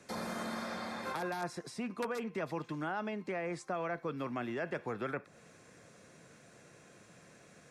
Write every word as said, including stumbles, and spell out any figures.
A las cinco veinte, afortunadamente a esta hora con normalidad, de acuerdo al reporte